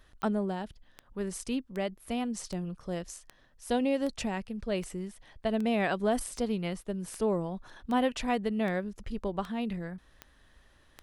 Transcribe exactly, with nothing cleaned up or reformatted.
On the left were the steep red sandstone cliffs, so near the track in places that a mare of less steadiness than the sorrel might have tried the nerve of the people behind her.